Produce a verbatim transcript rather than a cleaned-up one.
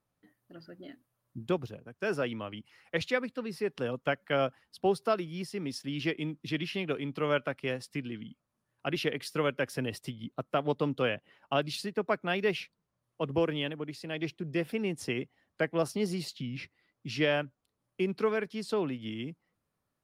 rozhodně. Dobře, tak to je zajímavý. Ještě abych to vysvětlil, tak spousta lidí si myslí, že, in, že když je někdo introvert, tak je stydlivý. A když je extrovert, tak se nestydí. A ta, o tom to je. Ale když si to pak najdeš odborně, nebo když si najdeš tu definici, tak vlastně zjistíš, že introverti jsou lidi,